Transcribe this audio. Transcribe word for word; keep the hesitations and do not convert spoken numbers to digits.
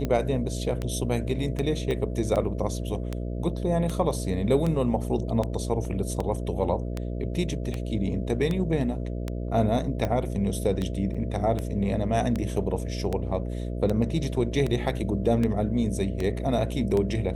بعدين بس شافني الصبح قال لي انت ليش هيك بتزعل وبتعصب صح؟ قلت له يعني خلص، يعني لو انه المفروض انا التصرف اللي تصرفته غلط بتيجي بتحكي لي انت بيني وبينك، انا انت عارف اني استاذ جديد، انت عارف اني انا ما عندي خبرة في الشغل هذا، فلما تيجي توجه لي حكي قدام المعلمين زي هيك انا اكيد بدي اوجه لك